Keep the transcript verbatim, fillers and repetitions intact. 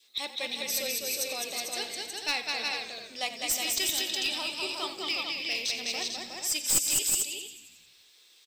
happening. So it is called as a pattern. Like this, we have to complete page number sixty.